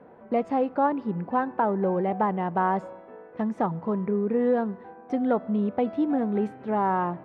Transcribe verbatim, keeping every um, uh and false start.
และใช้ก้อนหินขว้างเปาโลและบานาบัสทั้งสองคนรู้เรื่องจึงหลบหนีไปที่เมืองลิสตรา